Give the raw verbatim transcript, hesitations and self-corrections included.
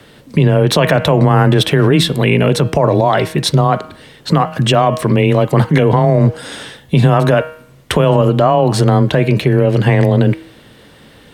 You know, it's like I told mine just here recently, you know, it's a part of life. It's not it's not a job for me. Like when I go home, you know, I've got twelve other dogs that I'm taking care of and handling, and